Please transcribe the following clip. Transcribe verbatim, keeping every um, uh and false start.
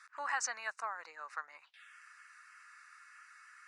Who has any authority over me?